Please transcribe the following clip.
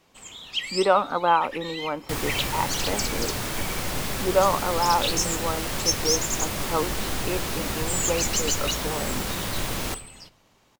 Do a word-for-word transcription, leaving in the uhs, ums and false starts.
You don't allow anyone to just access it. You don't allow anyone to just approach it in any way, shape, or form.